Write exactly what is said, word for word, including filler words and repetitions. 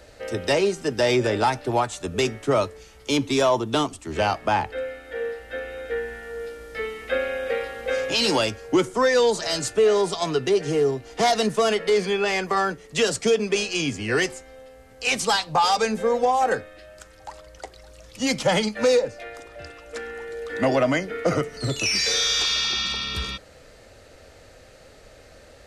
Today's the day they like to watch the big truck empty all the dumpsters out back. Anyway, with thrills and spills on the big hill, having fun at Disneyland, Vern, just couldn't be easier. It's, it's like bobbing for water. You can't miss. Know what I mean?